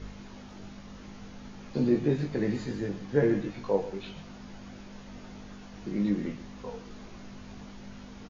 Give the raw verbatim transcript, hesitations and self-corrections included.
So basically this is a very difficult question. Really, really difficult.